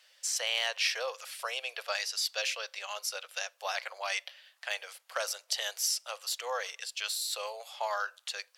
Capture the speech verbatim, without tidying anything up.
sad show. The framing device, especially at the onset of that black and white kind of present tense of the story, is just so hard to